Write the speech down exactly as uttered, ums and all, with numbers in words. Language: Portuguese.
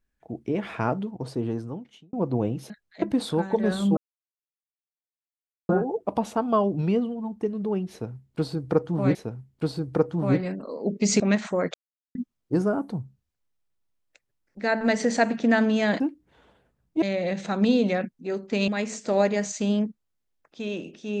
errado, ou seja, eles não tinham a doença, e a pessoa começou Caramba. a passar mal, mesmo não tendo doença. Pra, você- pra tu ver, Olha, pra, você- pra tu ver. olha, o psicólogo é forte. Exato. Gabi, mas você sabe que na minha eh, família eu tenho uma história assim que, que